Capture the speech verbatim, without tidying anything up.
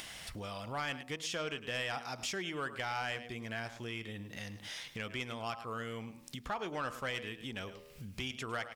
as well. And Ryan, good show today. I, I'm sure you were a guy, being an athlete and, and, you know, being in the locker room, you probably weren't afraid to, you know, be direct